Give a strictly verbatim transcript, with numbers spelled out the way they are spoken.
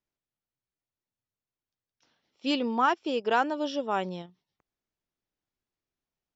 фильм мафия игра на выживание